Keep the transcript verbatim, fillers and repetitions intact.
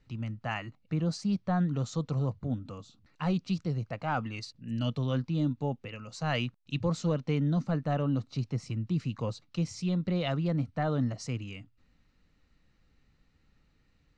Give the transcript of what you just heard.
sentimental, pero sí están los otros dos puntos. Hay chistes destacables, no todo el tiempo, pero los hay, y por suerte no faltaron los chistes científicos que siempre habían estado en la serie.